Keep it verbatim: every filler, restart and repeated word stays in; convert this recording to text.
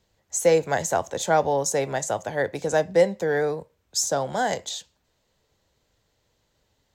save myself the trouble, save myself the hurt, because I've been through so much.